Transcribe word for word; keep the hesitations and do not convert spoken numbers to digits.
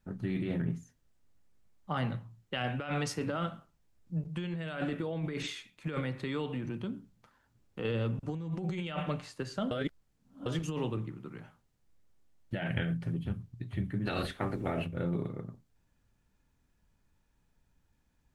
Hadi yürüyemeyiz. Aynen. Yani ben mesela dün herhalde bir on beş kilometre yol yürüdüm. Ee, bunu bugün yapmak istesem birazcık zor olur gibi duruyor. Yani evet tabii canım. Çünkü bir de alışkanlık var. Ee,